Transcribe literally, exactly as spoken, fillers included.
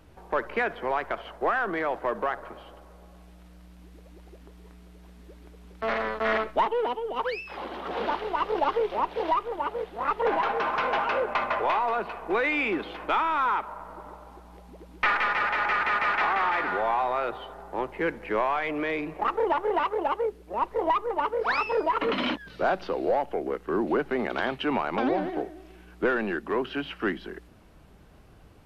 for kids who like a square meal for breakfast. Wallace, please, stop! All right, Wallace, won't you join me? That's a waffle whiffer whiffing an Aunt Jemima waffle. They're in your grocer's freezer.